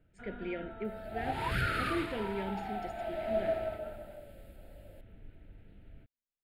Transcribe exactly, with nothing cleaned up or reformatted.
Disgyblion uwchradd ac oedolion sy'n dysgu Cymraeg.